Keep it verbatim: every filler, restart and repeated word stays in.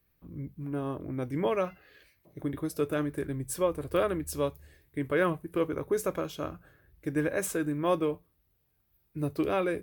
una, una dimora, e quindi questo tramite le mitzvot, la Torah e le mitzvot, che impariamo proprio da questa parasha, che deve essere in modo naturale,